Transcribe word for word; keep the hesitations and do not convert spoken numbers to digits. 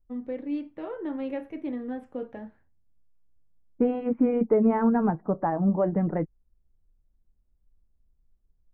Un perrito, no me digas que tienes mascota. Sí, sí, tenía una mascota, un Golden Retriever.